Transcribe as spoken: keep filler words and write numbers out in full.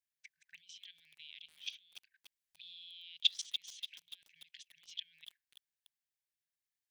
Кастомизированный ремешок и часы с серебряными кастомизированными.